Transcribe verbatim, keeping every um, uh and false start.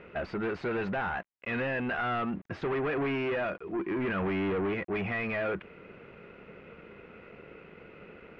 Uh, so, th so there's that. And then, um, so we, we, uh, we, you know, we, we, we hang out.